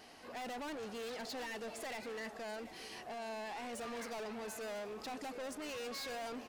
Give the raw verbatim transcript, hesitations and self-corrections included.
Erre van igény, a családok szeretnének ehhez a mozgalomhoz csatlakozni, és